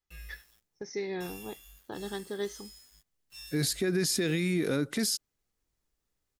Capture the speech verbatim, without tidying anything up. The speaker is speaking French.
Ça, c'est, euh, ouais, ça a l'air intéressant. Est-ce qu'il y a des séries, euh, qu'est-ce